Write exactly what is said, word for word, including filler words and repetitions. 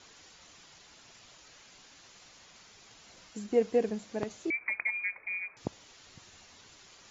сбер первенство россии